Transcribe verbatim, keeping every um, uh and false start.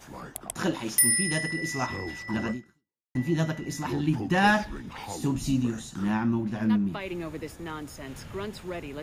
دخل حيث تنفيذ هذاك الاصلاح اللي غادي تنفيذ هذاك الاصلاح اللي دار سوبسيديوس. نعم ولد عمي.